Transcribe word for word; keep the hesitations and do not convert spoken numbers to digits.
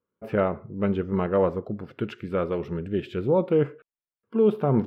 Będzie wymagała zakupu wtyczki za załóżmy dwieście złotych, plus tam